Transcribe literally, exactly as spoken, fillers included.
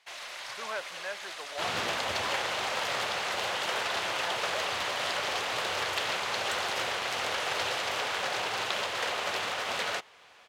Who has measured the water?